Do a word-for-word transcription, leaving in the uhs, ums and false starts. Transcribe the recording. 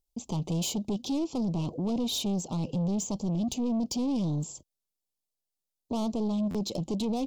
that they should be careful about what issues are in their supplementary materials. While the language of the directive